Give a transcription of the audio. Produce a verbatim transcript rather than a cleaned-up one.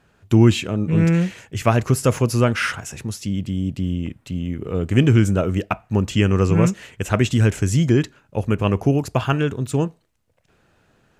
durch und, mhm. und ich war halt kurz davor zu sagen, scheiße, ich muss die, die, die, die äh, Gewindehülsen da irgendwie abmontieren oder sowas. Mhm. Jetzt habe ich die halt versiegelt, auch mit Brandocorox behandelt und so.